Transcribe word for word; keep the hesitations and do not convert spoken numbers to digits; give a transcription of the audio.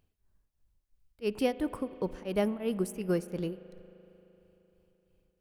তেতিয়াতো খুব ওফাইডাং মাৰি গুচি গৈছিলি